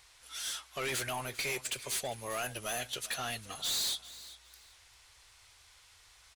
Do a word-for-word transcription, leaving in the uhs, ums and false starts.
or even on a cape to perform a random act of kindness.